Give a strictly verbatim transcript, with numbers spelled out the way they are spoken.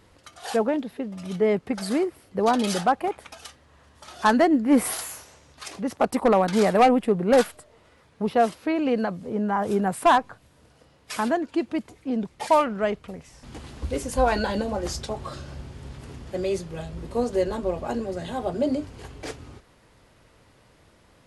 we are going to feed the pigs with, the one in the bucket. And then this, this particular one here, the one which will be left, we shall fill in a, in a, in a sack and then keep it in cold, dry place. This is how I, I normally stock the maize bran, because the number of animals I have are many.